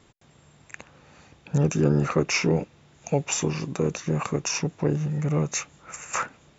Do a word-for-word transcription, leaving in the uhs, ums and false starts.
нет я не хочу обсуждать я хочу поиграть в